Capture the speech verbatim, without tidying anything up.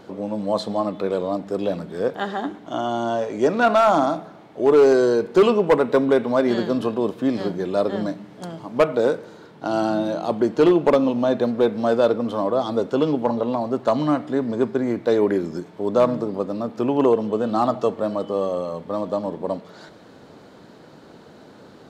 ஒன்றும் மோசமான ட்ரெய்லர்லாம் தெரியல எனக்கு. என்னன்னா ஒரு தெலுங்கு பட டெம்ப்ளேட் மாதிரி இருக்குன்னு சொல்லிட்டு ஒரு ஃபீல் இருக்குது எல்லாருக்குமே. பட்டு அப்படி தெலுங்கு படங்கள் மாதிரி டெம்ப்ளேட் மாதிரி தான் இருக்குன்னு சொன்னால் கூட அந்த தெலுங்கு படங்கள்லாம் வந்து தமிழ்நாட்டிலேயே மிகப்பெரிய ஹிட்டாகி ஓடி இருக்குது. இப்போ உதாரணத்துக்கு பார்த்தோன்னா தெலுங்குல வரும்போது நானத்தோ பிரேமத்தோ பிரேமத்தான்னு ஒரு படம்,